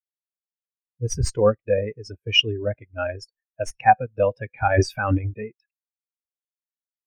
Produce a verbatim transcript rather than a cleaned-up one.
This historic day is officially recognized as Kappa Delta Chi's founding date.